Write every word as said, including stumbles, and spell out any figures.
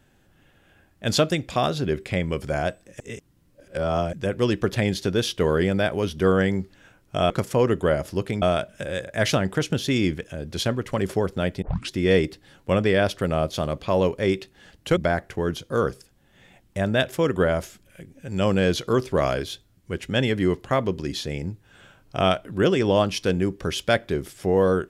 And something positive came of that uh, that really pertains to this story, and that was during uh, a photograph looking, uh, actually on Christmas Eve, uh, December twenty-fourth, nineteen sixty-eight, one of the astronauts on Apollo eight took back towards Earth. And that photograph, known as Earthrise, which many of you have probably seen, uh, really launched a new perspective for